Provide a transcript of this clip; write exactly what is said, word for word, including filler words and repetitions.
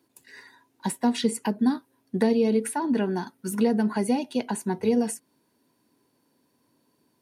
Оставшись одна, Дарья Александровна взглядом хозяйки осмотрела